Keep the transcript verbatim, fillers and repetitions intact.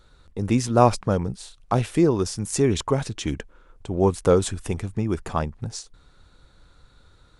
In these last moments I feel the sincerest gratitude towards those who think of me with kindness.